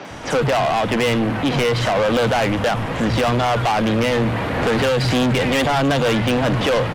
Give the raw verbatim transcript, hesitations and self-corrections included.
撤掉，然后就变一些小的热带鱼这样。只希望它把里面整修的新一点，因为它那个已经很旧了。